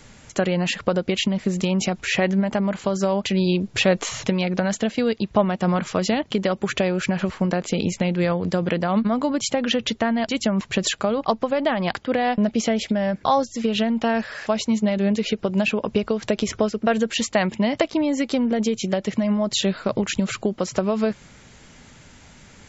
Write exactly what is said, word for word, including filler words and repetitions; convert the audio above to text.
historię naszych podopiecznych, zdjęcia przed metamorfozą, czyli przed tym, jak do nas trafiły, i po metamorfozie, kiedy opuszczają już naszą fundację i znajdują dobry dom. Mogą być także czytane dzieciom w przedszkolu opowiadania, które napisaliśmy o zwierzętach właśnie znajdujących się pod naszą opieką w taki sposób bardzo przystępny, takim językiem dla dzieci, dla tych najmłodszych uczniów szkół podstawowych.